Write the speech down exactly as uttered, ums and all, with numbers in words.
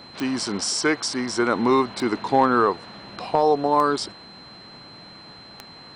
fifties and sixties, and it moved to the corner of Palomar's